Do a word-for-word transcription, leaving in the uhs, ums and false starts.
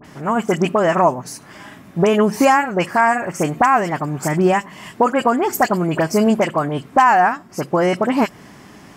¿no? Este tipo de robos. Denunciar, dejar sentado en la comisaría, porque con esta comunicación interconectada se puede, por ejemplo,